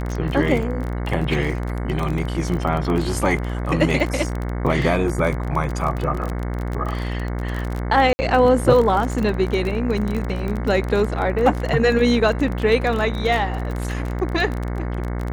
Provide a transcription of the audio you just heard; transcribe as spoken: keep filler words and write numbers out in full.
some Drake, okay. Kendrick, you know, Nicki sometimes. So it's just like a mix. Like that is like my top genre. Bro. I I was so lost in the beginning when you named like those artists, and then when you got to Drake, I'm like, yes.